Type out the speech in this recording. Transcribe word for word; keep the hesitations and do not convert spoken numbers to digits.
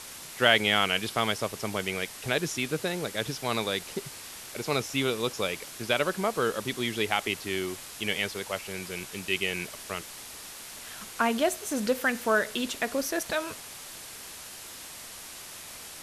dragging it on. I just found myself at some point being like, can I just see the thing? Like, I just want to like, I just want to see what it looks like. Does that ever come up, or are people usually happy to, you know, answer the questions and, and dig in up front? I guess this is different for each ecosystem.